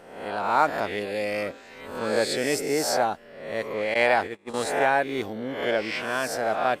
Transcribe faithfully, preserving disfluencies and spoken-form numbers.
e la banca per fondazione stessa, ecco, era per dimostrargli comunque la vicinanza da parte